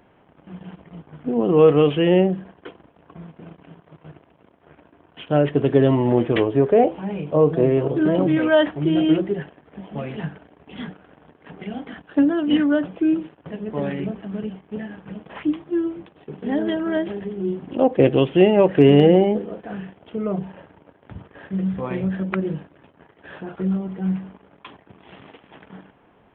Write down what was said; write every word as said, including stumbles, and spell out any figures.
Bueno, Rosy. Sabes que te queremos mucho, Rosy, ¿ok? Ay, ok, Rosy. Love you, Rusty. La pelota, mira. Mira, la pelota. I love you, Rusty. La pelota, Mari. Mira la pelota. Love you, Rusty. Ok, Rosy, ok. Chulo. La pelota, Mari. La pelota.